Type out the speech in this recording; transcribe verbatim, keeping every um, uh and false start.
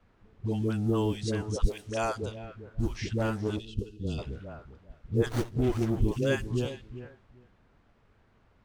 convennou senza peccata, uscendo rispettata, e che pure prudente